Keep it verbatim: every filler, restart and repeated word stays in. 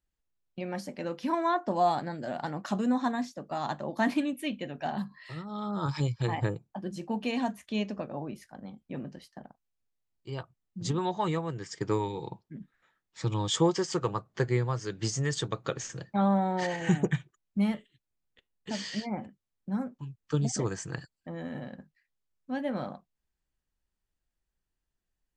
言いましたけど、基本はあとは、なんだろう、あの、株の話とか、あとお金についてとか、ああ、はいはいはい。はい、あと自己啓発系とかが多いですかね、読むとしたら。いや、うん、自分も本読むんですけど、うん、その小説とか全く読まずビジネス書ばっかですね。ああ、ね、たね、なん、本当にそうね、ですね。うん。まあでも、